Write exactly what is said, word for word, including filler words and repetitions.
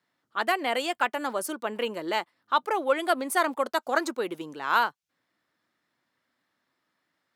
அதான் நெறைய கட்டணம் வசூல் பண்றீங்கல்ல, அப்புறம் ஒழுங்கா மின்சாரம் கொடுத்தா குறைஞ்சு போயிடுவீங்களா?